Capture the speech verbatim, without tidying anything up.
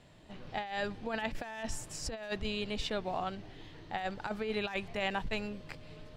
Uh, when I first saw the initial one, um, I really liked it, and I think